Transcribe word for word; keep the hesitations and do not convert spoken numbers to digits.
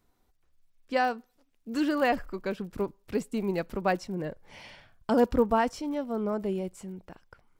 Я дуже легко кажу про прості мене, пробач мене. Але пробачення, воно дається не так.